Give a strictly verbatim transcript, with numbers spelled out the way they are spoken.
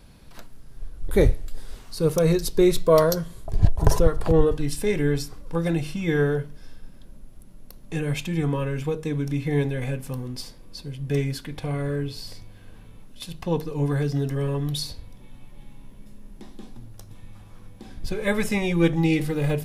Okay, so if I hit spacebar and start pulling up these faders, we're going to hear in our studio monitors what they would be hearing in their headphones. So there's bass, guitars. Let's just pull up the overheads and the drums. So everything you would need for the headphones.